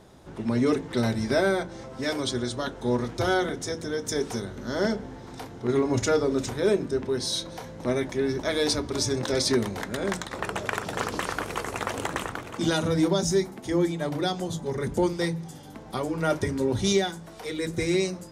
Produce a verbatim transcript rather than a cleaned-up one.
con mayor claridad, ya no se les va a cortar, etcétera, etcétera. ¿eh? Pues lo he mostrado a nuestro gerente, pues, para que haga esa presentación. ¿eh? Y la radiobase que hoy inauguramos corresponde a una tecnología L T E